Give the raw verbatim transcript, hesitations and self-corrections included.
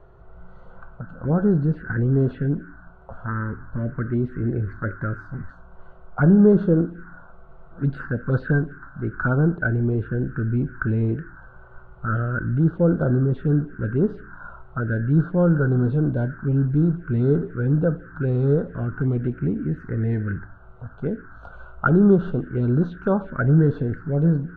What is this animation uh, properties in Inspector six? Animation which represent the current animation to be played. Uh, default animation, that is uh, the default animation that will be played when the player automatically is enabled. Okay, animation, a list of animations. What is